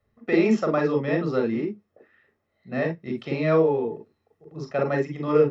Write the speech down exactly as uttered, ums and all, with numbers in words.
pensa mais ou menos ali, né? E quem é o, os caras mais ignorantes